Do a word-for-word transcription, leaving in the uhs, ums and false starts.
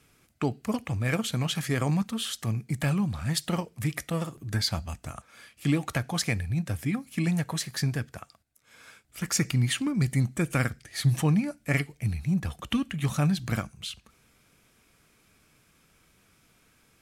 το πρώτο μέρος ενός αφιερώματος στον Ιταλό μαέστρο Βίκτορ ντε Σάμπατα, χίλια οκτακόσια ενενήντα δύο με χίλια εννιακόσια εξήντα επτά. Θα ξεκινήσουμε με την τέταρτη συμφωνία, έργο ενενήντα οκτώ του Johannes Brahms.